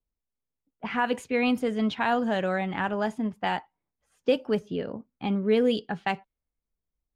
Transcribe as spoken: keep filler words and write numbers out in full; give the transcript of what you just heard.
have experiences in childhood or in adolescence that stick with you and really affect